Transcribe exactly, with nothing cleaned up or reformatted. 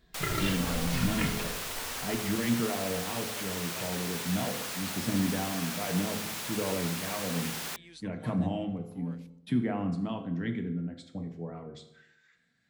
didn't have any money for it. I drank her out of the house, Joe, called it with milk. He used to send me down and buy milk, two dollars a gallon. And, you know, I'd come home with, you know, two gallons of milk and drink it in the next twenty-four hours.